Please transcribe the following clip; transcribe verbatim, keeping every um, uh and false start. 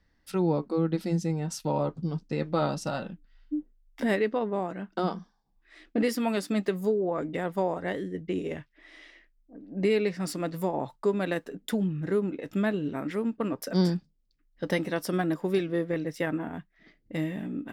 frågor, det finns inga svar på något, det är bara så här. Nej, det är bara vara. Ja. Men det är så många som inte vågar vara i det. Det är liksom som ett vakuum eller ett tomrum, ett mellanrum på något sätt. Mm. Jag tänker att som människor vill vi väldigt gärna eh,